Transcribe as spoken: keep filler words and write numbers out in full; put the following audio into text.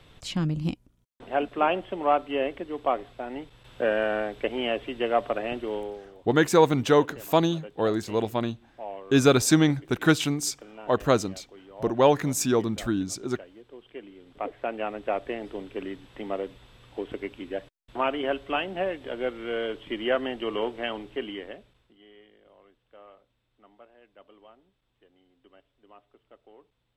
शामिल हैं। हेल्पलाइन से मुराद ये है कि जो पाकिस्तानी कहीं ऐसी जगह पर हैं जो What makes the elephant joke funny, or at least a little funny, is that assuming that Christians are present, but well concealed in trees, is a Pakistan जाना चाहते हैं तो उनके लिए जितनी मदद हो सके की जाए। हमारी हेल्पलाइन है, अगर सीरिया में जो लोग हैं उनके लिए है ये, और इसका नंबर है डबल वन यानी दमास्कस का कोड